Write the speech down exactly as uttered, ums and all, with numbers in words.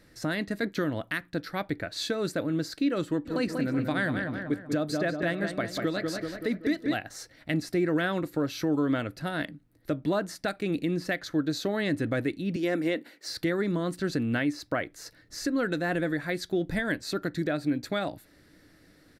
Scientific journal Acta Tropica shows that when mosquitoes were placed in an environment with dubstep bangers by Skrillex, they bit less and stayed around for a shorter amount of time. The blood-sucking insects were disoriented by the E D M hit Scary Monsters and Nice Sprites, similar to that of every high school parent circa two thousand twelve.